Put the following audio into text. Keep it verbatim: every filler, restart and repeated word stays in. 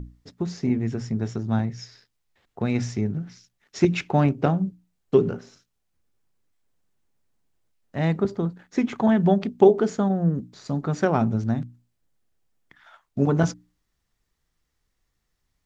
possíveis, assim, dessas mais conhecidas. Sitcom, então, todas. É gostoso. Sitcom é bom que poucas são, são canceladas, né? Uma das.